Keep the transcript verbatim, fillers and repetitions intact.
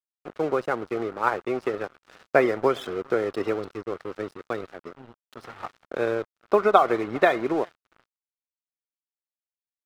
中国项目经理马海兵先生在演播时对这些问题做出分析。欢迎海兵。嗯，主持人好。呃，都知道这个“一带一路”